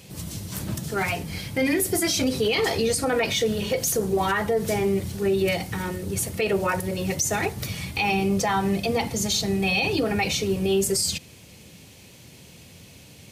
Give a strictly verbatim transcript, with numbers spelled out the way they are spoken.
Great. Then in this position here, you just want to make sure your hips are wider than where your, um, your feet are wider than your hips, sorry. And um, in that position there, you want to make sure your knees are straight.